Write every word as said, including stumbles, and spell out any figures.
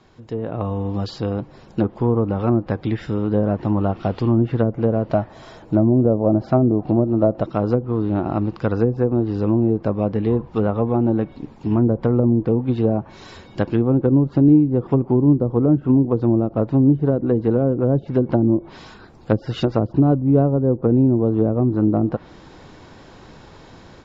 او بس د کور او دغه نه تکلیف دی راته ملاقاتونه نشي راتلی راته نو موږ د افغانستان د حکومت نه دا تقاضا کوو حامد کرزی صاحب نه چې زموږ د تبادلې په دغه باندې لږ منډه تړله موږ ته وکړي چې دا تقریبا که نور څه نه وي د خپل کورونو ته خو لنډ شو موږ پسې ملاقاتونه نشي راتلی چې راشي دلته نو که څه اسناد وي هغه دی او که نه نو بس بیا هغه هم زندان ته